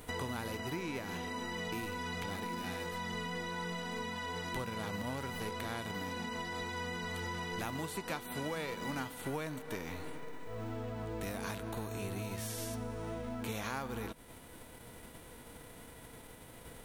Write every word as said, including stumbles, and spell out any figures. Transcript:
con alegría y claridad. Por el amor de Carmen, la música fue una fuente de arco iris que abre